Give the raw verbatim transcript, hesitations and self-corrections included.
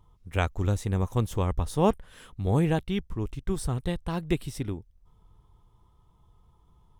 Dracula চিনেমাখন চোৱাৰ পাছত মই ৰাতি প্ৰতিটো ছাঁতে তাক দেখিছিলোঁ।